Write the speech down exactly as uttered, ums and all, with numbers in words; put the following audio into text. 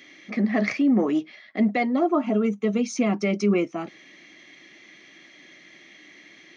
cynhyrchu mwy yn bennaf oherwydd dyfeisiadau diweddar.